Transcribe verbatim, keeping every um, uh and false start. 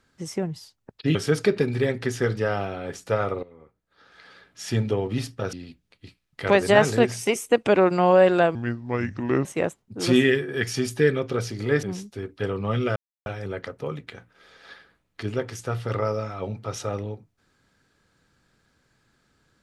Sesiones. Sí, pues es que tendrían que ser ya estar siendo obispas y, y Pues ya eso cardenales. existe, pero no de la misma iglesia. Sí, Los, existe en otras iglesias, mm, este, pero no en la, en la católica, que es la que está aferrada a un pasado